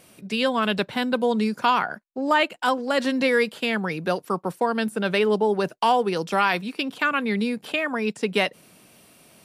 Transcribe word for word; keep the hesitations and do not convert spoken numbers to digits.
deal on a dependable new car. Like a legendary Camry built for performance and available with all-wheel drive, you can count on your new Camry to get